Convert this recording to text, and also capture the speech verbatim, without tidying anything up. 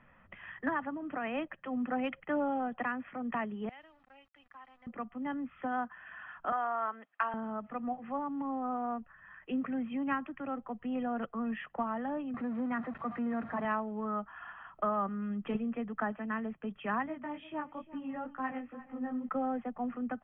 Noi avem un proiect, un proiect uh, transfrontalier, un proiect prin care ne propunem să uh, uh, promovăm uh, incluziunea tuturor copiilor în școală, incluziunea atât copiilor care au uh, um, cerințe educaționale speciale, dar și a copiilor care, să spunem, că se confruntă